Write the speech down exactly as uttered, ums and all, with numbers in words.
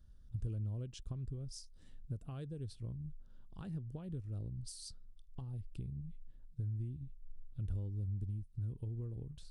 until a knowledge come to us that either is wrong. I have wider realms, I king, than thee, and hold them beneath no overlords.